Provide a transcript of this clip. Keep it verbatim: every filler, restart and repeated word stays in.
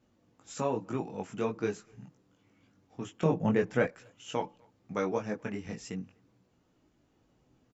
saw a group of joggers who stopped on their tracks shocked by what happened they had seen